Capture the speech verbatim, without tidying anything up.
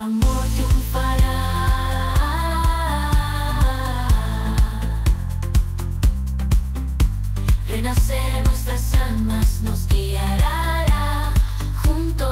Amor triunfará. Renacer nuestras almas nos guiará.